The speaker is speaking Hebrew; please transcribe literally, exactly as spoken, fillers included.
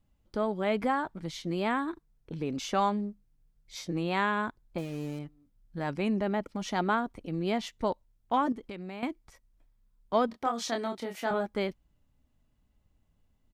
אותו רגע ושנייה לנשום, שנייה אה, להבין באמת, כמו שאמרת, אם יש פה עוד אמת, עוד פרשנות שאפשר לתת.